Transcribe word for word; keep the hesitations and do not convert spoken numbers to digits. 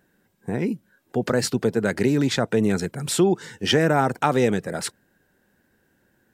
Hej? Po prestupe teda Grealisha peniaze tam sú, Gerrard a vieme teraz.